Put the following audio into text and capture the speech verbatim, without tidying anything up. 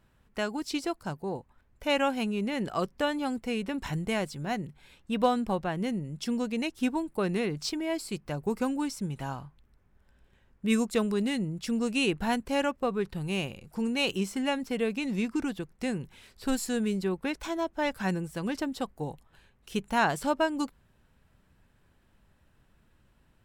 있다고 지적하고 테러 행위는 어떤 형태이든 반대하지만 이번 법안은 중국인의 기본권을 침해할 수 있다고 경고했습니다. 미국 정부는 중국이 반테러법을 통해 국내 이슬람 세력인 위구르족 등 소수 민족을 탄압할 가능성을 점쳤고 기타 서방국